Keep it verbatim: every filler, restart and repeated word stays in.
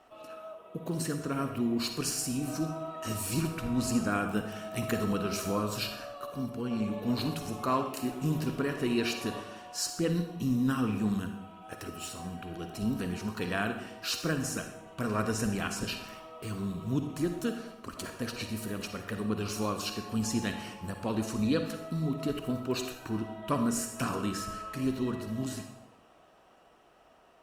O concentrado expressivo, a virtuosidade em cada uma das vozes que compõem o conjunto vocal que interpreta este Spem Inalium. A tradução do latim vem mesmo a calhar esperança, para lá das ameaças. É um motete, porque há textos diferentes para cada uma das vozes que coincidem na polifonia, um motete composto por Thomas Tallis, criador de música